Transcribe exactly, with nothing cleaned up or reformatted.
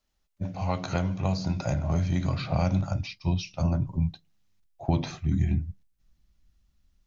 Ein paar Krempler sind ein häufiger Schaden an Stoßstangen und Kotflügeln.